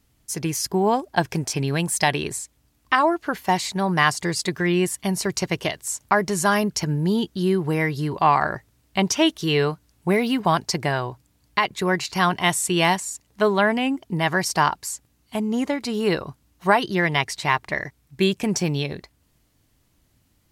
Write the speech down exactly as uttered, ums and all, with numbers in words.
City School of Continuing Studies. Our professional master's degrees and certificates are designed to meet you where you are and take you where you want to go. At Georgetown S C S, the learning never stops, and neither do you. Write your next chapter. Be continued.